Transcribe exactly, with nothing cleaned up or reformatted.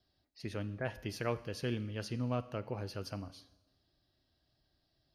Siis on tähtis raudteesõlm ja sinu vaata kohe seal samas.